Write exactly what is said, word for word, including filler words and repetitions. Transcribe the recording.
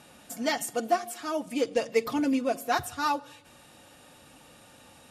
less, but that's how the, the economy works. That's how